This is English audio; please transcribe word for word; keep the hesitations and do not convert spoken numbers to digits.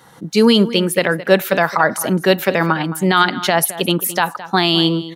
doing things that are good for their hearts and good for their minds, not just getting stuck playing